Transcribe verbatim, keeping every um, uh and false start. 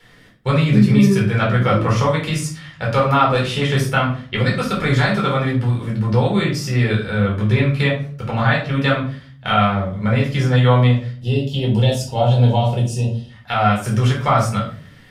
Вони їдуть в місце, де, наприклад, пройшов якийсь торнадо, ще щось там, і вони просто приїжджають туди, вони відбудовують ці е, будинки, допомагають людям. Е, в мене є такі знайомі, є які бурять скважини в Африці. Е, це дуже класно.